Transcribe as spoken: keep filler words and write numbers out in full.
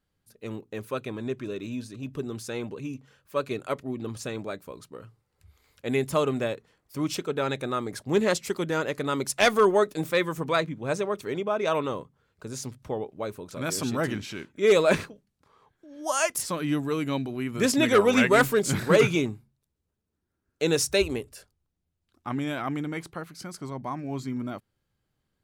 and and fucking manipulated. He was he putting them same he fucking uprooting them same black folks, bro. And then told them that through trickle down economics. When has trickle down economics ever worked in favor for black people? Has it worked for anybody? I don't know, because there's some poor white folks out and there. That's some Reagan shit. Yeah, like what? So you're really gonna believe this? This nigga, nigga really Reagan? referenced Reagan in a statement. I mean, I mean, it makes perfect sense because Obama wasn't even that